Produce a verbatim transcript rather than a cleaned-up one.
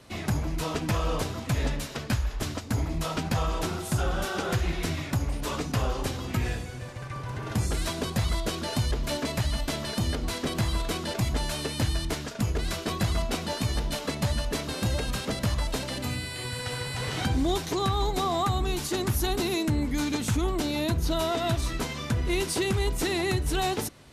Mutlu olmam için senin gülüşün yeter, İçimi titret.